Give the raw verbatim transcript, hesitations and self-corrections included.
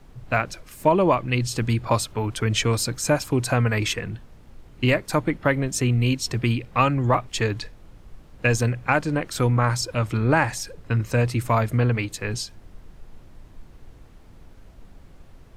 that follow-up needs to be possible to ensure successful termination. The ectopic pregnancy needs to be unruptured. There's an adnexal mass of less than thirty-five millimeters.